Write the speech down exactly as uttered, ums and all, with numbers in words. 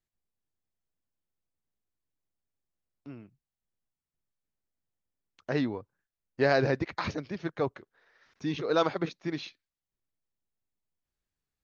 مم. ايوه. يا ده هديك احسن تين في الكوكب. تين شو، لا ما بحبش التين الش...